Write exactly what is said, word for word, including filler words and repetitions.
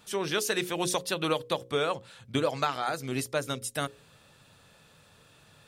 Ça les fait ressortir de leur torpeur, de leur marasme, l'espace d'un petit instant.